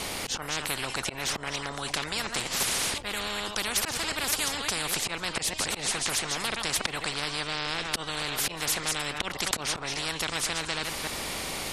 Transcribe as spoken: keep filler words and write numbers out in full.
persona que lo que tiene es un ánimo muy cambiante. Pero, pero esta celebración, que oficialmente es el próximo martes, pero que ya lleva todo el fin de semana de pórtico sobre el Día Internacional de la